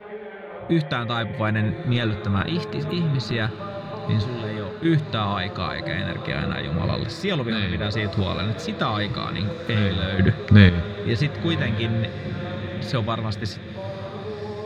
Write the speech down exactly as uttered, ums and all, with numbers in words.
yhtään taipuvainen miellyttämään ihmisiä, niin sulla ei ole yhtään aikaa eikä energiaa enää Jumalalle. Sieluvihollinen niin. pitää siitä huolen, että sitä aikaa niin ei löydy. Niin. Ja sit kuitenkin se on varmasti